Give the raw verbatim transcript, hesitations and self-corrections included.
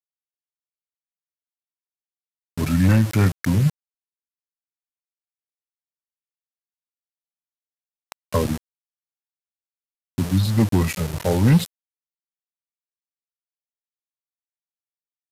related to Haru. So this is the question. How is